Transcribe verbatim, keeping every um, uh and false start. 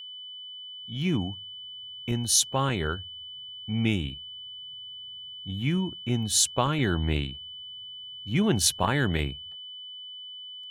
You inspire me. You inspire me. You inspire me.